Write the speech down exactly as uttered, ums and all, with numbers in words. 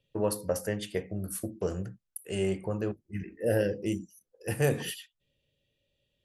eu gosto bastante, que é Kung Fu Panda. E quando eu. É, e-